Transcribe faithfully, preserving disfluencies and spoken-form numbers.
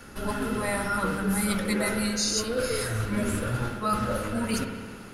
ngo kuba yahabwa amahirwe na benshi mu bakurikira